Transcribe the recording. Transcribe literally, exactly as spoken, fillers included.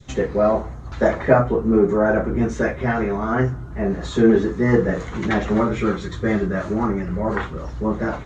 it. Well, that couplet moved right up against that county line, and as soon as it did, that National Weather Service expanded that warning into Bartlesville. Well, that